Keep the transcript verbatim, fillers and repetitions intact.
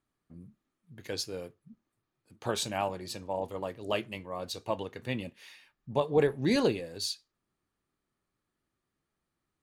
because the, the personalities involved are like lightning rods of public opinion. But what it really is,